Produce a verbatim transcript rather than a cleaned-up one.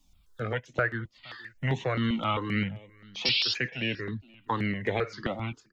heutzutage nur von ähm, Check zu Check leben, von Gehalt zu Gehalt.